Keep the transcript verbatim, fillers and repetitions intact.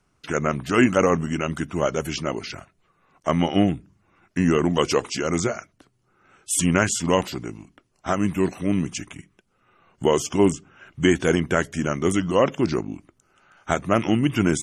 کردم جایی قرار بگیرم که تو هدفش نباشم. اما اون این یارو قاچاقچیه رو زد. سینه‌اش سوراخ شده بود. همینطور خون میچکید. واسکوز بهترین تک تیرانداز گارد کجا بود؟ حتما اون میتونست